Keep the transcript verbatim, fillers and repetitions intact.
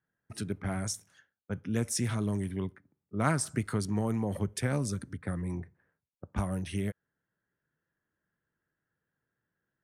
to the past, but let's see how long it will last, because more and more hotels are becoming apparent here.